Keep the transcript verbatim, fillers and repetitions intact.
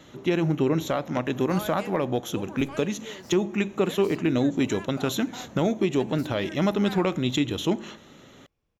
અત્યારે હું ધોરણ સાત માટે ધોરણ સાત વાળા બોક્સ ઉપર ક્લિક કરીશ। જેવું ક્લિક કરશો એટલે નવું પેજ ઓપન થશે। નવું પેજ ઓપન થાય એમાં તમે થોડાક નીચે જશો